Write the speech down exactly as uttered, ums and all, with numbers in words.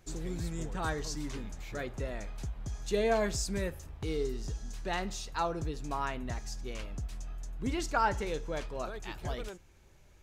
losing the entire season right there. J R. Smith is benched out of his mind next game. We just gotta take a quick look at like